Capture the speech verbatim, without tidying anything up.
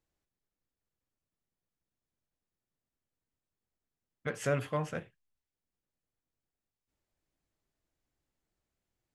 Ouais, c'est le français.